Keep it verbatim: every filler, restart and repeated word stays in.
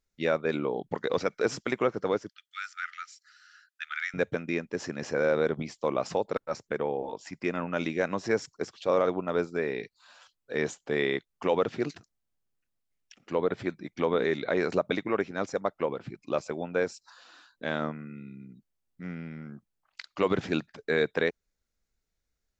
Ya de lo, porque, o sea, esas películas que te voy a decir, tú puedes verlas de manera independiente sin necesidad de haber visto las otras, pero sí tienen una liga. No sé si has escuchado alguna vez de este Cloverfield. Cloverfield y Clover, el- ay, es- la película original se llama Cloverfield. La segunda es em, mm, Cloverfield eh, tres.